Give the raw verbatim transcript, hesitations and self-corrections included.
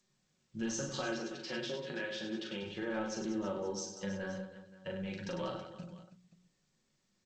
This implies a potential connection between curiosity levels and the amygdala.